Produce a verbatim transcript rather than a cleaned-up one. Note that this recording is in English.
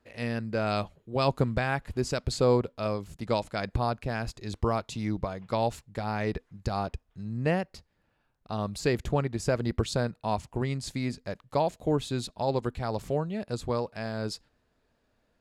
and uh, welcome back. This episode of the Golf Guide Podcast is brought to you by golf guide dot net. Um, save twenty to seventy percent off greens fees at golf courses all over California, as well as